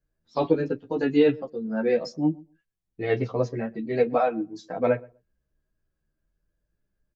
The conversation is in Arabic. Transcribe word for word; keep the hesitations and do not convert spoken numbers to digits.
الخطوه اللي انت بتاخدها دي هي الخطوه الذهبيه اصلا، اللي هي دي خلاص اللي هتبني لك بقى مستقبلك.